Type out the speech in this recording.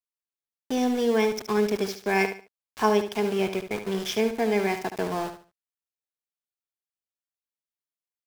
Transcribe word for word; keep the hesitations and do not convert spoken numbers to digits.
Naomi went on to describe how it can be a different nation from the rest of the world.